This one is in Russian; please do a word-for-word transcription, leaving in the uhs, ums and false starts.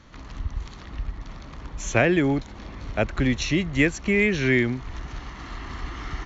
салют отключить детский режим